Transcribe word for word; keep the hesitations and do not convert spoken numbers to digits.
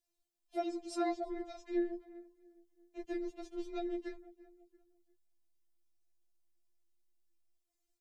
Ya les avisaré sobre las que, que te gustas personalmente.